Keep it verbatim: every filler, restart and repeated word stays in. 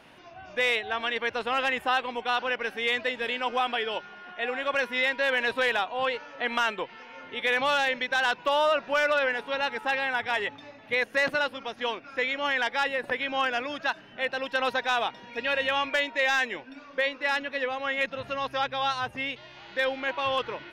de la manifestación organizada convocada por el presidente interino Juan Guaidó, el único presidente de Venezuela hoy en mando. Y queremos invitar a todo el pueblo de Venezuela a que salgan en la calle, que cese la usurpación. Seguimos en la calle, seguimos en la lucha, esta lucha no se acaba. Señores, llevan veinte años, veinte años que llevamos en esto, eso no se va a acabar así de un mes para otro.